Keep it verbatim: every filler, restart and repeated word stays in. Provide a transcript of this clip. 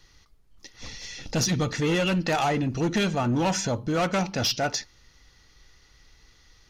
Das Überqueren der einen Brücke war nur für Bürger der Stadt